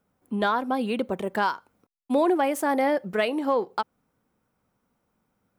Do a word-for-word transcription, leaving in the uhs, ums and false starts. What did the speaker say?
Norma ஈடுபட்டிருக்கா. மூணு வயசான brain how